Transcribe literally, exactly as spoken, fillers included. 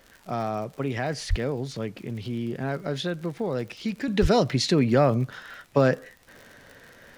Uh, but he has skills, like, and he, and I've, I've said before, like, he could develop. He's still young, but